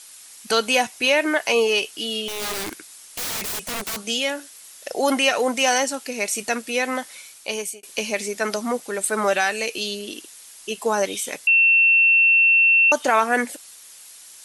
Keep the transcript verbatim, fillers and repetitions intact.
dos días pierna eh, y ejercitan dos días, un día, un día de esos que ejercitan pierna, ejercitan dos músculos femorales y, y cuádriceps. O trabajan